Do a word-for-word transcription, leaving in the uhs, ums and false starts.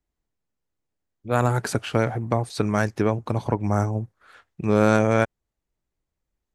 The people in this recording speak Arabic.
لا انا عكسك شويه، بحب افصل مع عيلتي بقى، ممكن اخرج معاهم.